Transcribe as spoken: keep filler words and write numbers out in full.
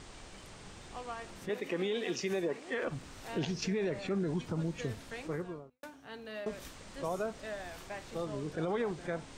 Fíjate que a mí el, el cine de el cine de acción me gusta mucho. Por ejemplo, todas, todas me gustan. La voy a buscar.